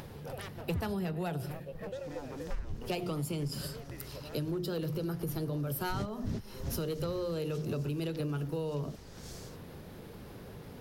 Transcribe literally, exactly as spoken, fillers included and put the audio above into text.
Estamos de acuerdo que hay consensos en muchos de los temas que se han conversado, sobre todo de lo, lo primero que marcó